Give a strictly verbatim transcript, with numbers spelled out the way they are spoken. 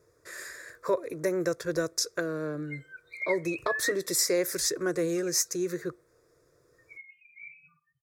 Goh, ik denk dat we dat, um, al die absolute cijfers met een hele stevige